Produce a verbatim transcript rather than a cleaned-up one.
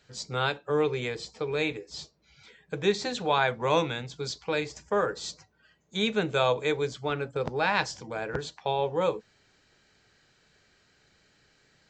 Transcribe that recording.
It's not earliest to latest. This is why Romans was placed first, even though it was one of the last letters Paul wrote.